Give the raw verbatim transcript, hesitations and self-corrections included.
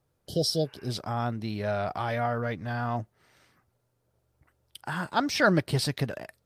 McKissick is on the uh, I R right now. I I'm sure McKissick could